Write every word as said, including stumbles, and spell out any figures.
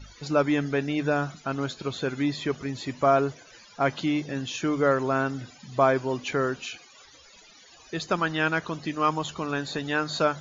Es la bienvenida a nuestro servicio principal aquí en Sugar Land Bible Church. Esta mañana continuamos con la enseñanza